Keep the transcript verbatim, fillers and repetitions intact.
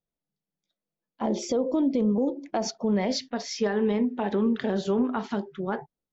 El seu contingut es coneix parcialment per un resum efectuat